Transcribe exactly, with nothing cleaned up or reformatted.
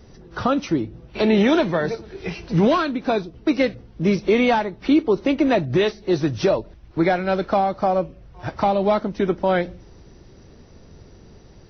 country in the universe. One, because we get these idiotic people thinking that this is a joke. We got another call. Caller, caller, welcome to The Point.